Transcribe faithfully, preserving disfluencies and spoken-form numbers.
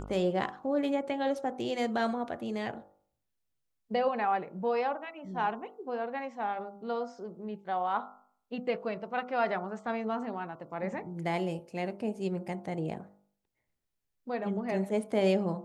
te diga, Juli, ya tengo los patines, vamos a patinar. De una, vale. Voy a Mm. organizarme, voy a organizar los, mi trabajo y te cuento para que vayamos esta misma semana, ¿te parece? Dale, claro que sí, me encantaría. Bueno, mujer, Entonces te dejo.